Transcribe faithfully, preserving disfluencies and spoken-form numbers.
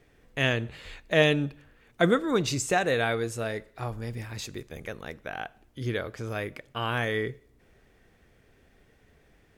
And and I remember when she said it, I was like, oh, maybe I should be thinking like that, you know, because like I